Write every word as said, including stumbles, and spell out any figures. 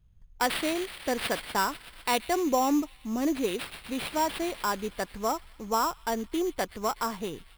असेल तर सत्ता, ॲटम बॉम्ब म्हणजेच विश्वाचे आदितत्व वा अंतिम तत्व आहे.